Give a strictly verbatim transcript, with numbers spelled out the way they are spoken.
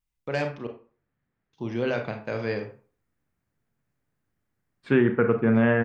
Por ejemplo, Cuyuela canta feo. Sí, pero tiene